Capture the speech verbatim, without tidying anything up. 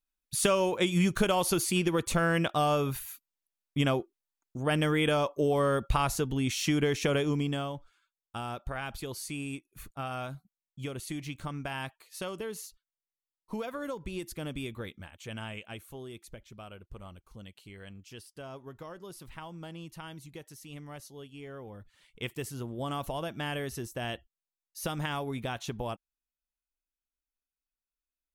so you could also see the return of, you know, Ren Narita or possibly Shooter, Shota Umino. Uh, perhaps you'll see uh, Yoda-Tsuji come back. So there's whoever it'll be, it's going to be a great match. And I, I fully expect Shibata to put on a clinic here. And just uh, regardless of how many times you get to see him wrestle a year or if this is a one-off, all that matters is that somehow we got Shibata.